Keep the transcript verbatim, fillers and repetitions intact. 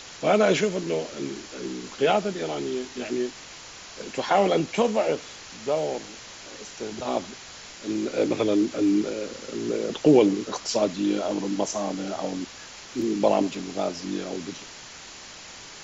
وأنا أشوف أنه القيادة الإيرانية يعني تحاول أن تضعف دور استهداف مثلا القوى الاقتصادية أو المصانع أو البرامج الغازية أو